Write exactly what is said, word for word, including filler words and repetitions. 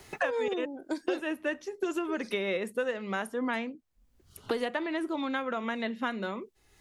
También, o sea, está chistoso porque esto del Mastermind, pues ya también es como una broma en el fandom,